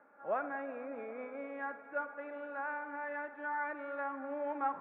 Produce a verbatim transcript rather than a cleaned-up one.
ومن يتق الله يجعل له مخرجا